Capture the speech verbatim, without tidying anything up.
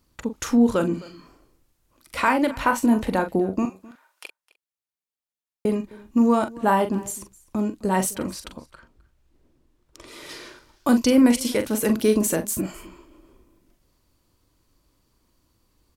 Strukturen, keine passenden Pädagogen, nur Leidens- und Leistungsdruck. Und dem möchte ich etwas entgegensetzen.